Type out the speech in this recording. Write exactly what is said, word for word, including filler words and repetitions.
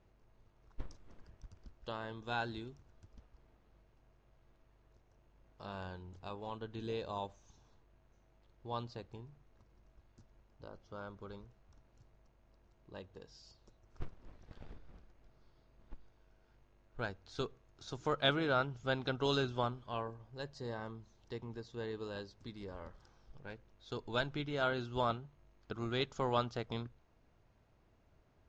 time value, and I want a delay of one second. That's why I'm putting like this. Right, so so for every run when control is one, or let's say I'm taking this variable as P T R, right? So when P T R is one, it will wait for one second,